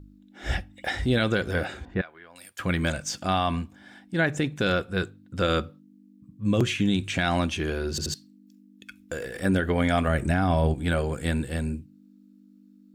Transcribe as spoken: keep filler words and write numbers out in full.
You know, the, the, yeah, we only have twenty minutes. Um, you know, I think the, the, the most unique challenge is, uh, and they're going on right now, you know, in, in